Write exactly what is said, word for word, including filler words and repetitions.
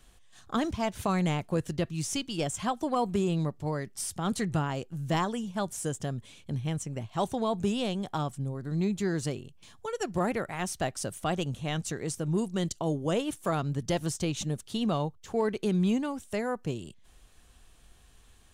I'm Pat Farnack with the W C B S Health and Wellbeing Report, sponsored by Valley Health System, enhancing the health and well-being of northern New Jersey. One of the brighter aspects of fighting cancer is the movement away from the devastation of chemo toward immunotherapy.